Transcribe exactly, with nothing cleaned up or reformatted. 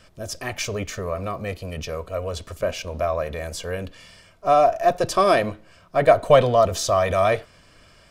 That's actually true. I'm not making a joke. I was a professional ballet dancer, and uh, at the time, I got quite a lot of side-eye.